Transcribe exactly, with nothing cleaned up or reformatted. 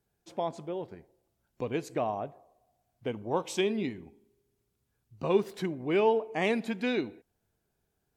responsibility. But it's God that works in you, both to will and to do